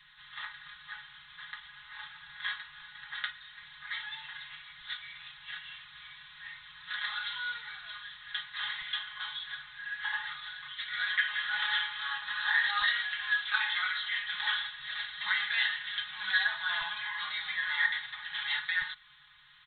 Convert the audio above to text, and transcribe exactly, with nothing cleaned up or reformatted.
Where you been? Well, well, you mean a man?